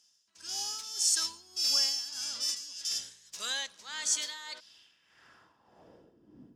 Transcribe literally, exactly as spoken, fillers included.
goes so well, but why should I?